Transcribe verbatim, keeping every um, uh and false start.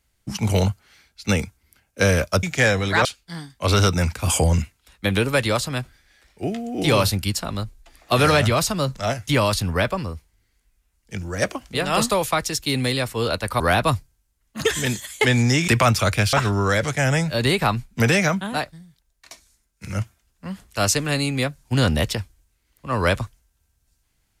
tusind kroner. Sådan en. Uh, og det kan jeg vel godt. Mm. Og så hedder den en cajon. Men ved du, hvad de også har med? Uh. De har også en guitar med. Og ved ja. du, hvad de også har med? Nej. De har også en rapper med. En rapper? Ja, Nå. der står faktisk i en mail, jeg har fået, at der kommer rapper. men, men ikke... Det er bare en trækasse. En rapper kan han, ikke? Ja, det er ikke ham. Men det er ikke ham? Ah. Nej. Nå. Mm. Der er simpelthen en mere. Hun hedder Nadja. Hun er rapper.